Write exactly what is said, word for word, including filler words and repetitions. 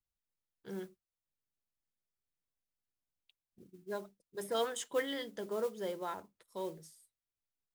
إمم. بالضبط، بس هو مش كل التجارب زي بعض خالص.